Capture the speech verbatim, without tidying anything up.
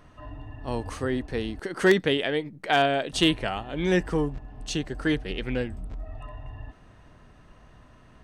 Oh, creepy. C creepy, I mean, uh, Chica. I'm gonna call Chica creepy, even though